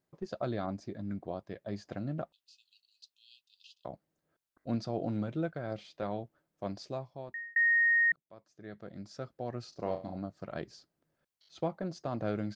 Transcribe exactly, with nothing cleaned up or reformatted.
Disse alliansie in Ngwate eis dringende aksie stel. Ons sal onmiddellike herstel van slaggate, padstrepe en sigbare straatname vereis. Swak instandhoudings